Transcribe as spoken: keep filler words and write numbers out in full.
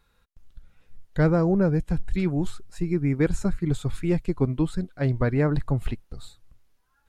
Cada una de estas tribus sigue diversas filosofías que conducen a invariables conflictos.